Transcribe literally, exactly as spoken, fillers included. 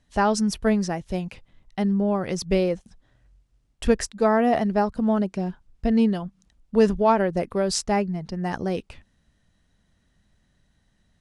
Thousand springs, I think, and more is bathed, twixt Garda and Valcamonica, Pennino, with water that grows stagnant in that lake.